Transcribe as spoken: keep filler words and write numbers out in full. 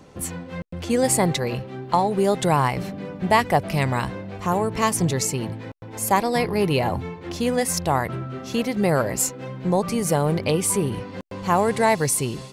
keyless entry, all-wheel drive, backup camera, power passenger seat, satellite radio, keyless start, heated mirrors, multi-zone A C, power driver seat,